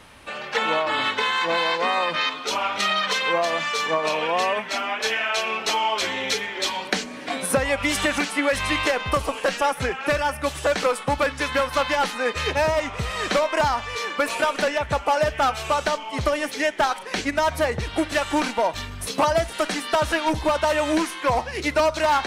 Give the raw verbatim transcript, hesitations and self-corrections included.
Zajebiście rzuciłeś dzikiem, to są te czasy. Teraz go przeproś, bo będziesz miał zawiasy. Ej, dobra, bez prawda jaka paleta. Wpadam i to jest nie tak. Inaczej, głupia kurwo. Z palet to ci starzy układają łóżko. I dobra,